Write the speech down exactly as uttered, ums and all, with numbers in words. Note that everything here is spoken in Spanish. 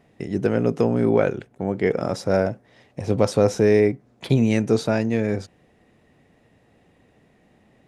Yo también lo tomo igual, como que, o sea, eso pasó hace quinientos años.